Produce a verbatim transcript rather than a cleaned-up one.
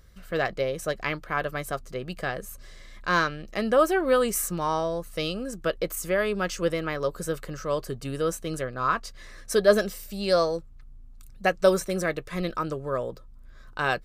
for that day. So like, I'm proud of myself today because, um, and those are really small things, but it's very much within my locus of control to do those things or not. So it doesn't feel that those things are dependent on the world, uh,